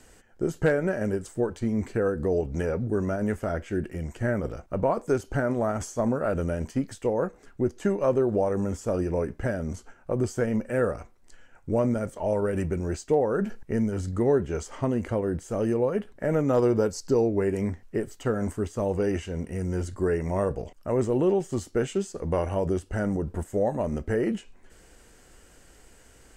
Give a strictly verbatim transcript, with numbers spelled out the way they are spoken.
This pen and its fourteen karat gold nib were manufactured in Canada. I bought this pen last summer at an antique store with two other Waterman Celluloid pens of the same era. One that's already been restored in this gorgeous honey-colored celluloid, and another that's still waiting its turn for salvation in this gray marble. I was a little suspicious about how this pen would perform on the page,